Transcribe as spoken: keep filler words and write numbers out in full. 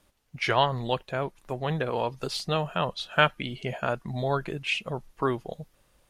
John looked out the window of the snow house, happy he had mortgage approval.